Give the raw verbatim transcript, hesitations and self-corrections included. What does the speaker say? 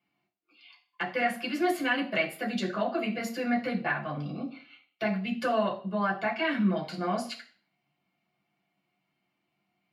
A teraz, keby sme si mali predstaviť, že koľko vypestujeme tej bavlny, tak by to bola taká hmotnosť,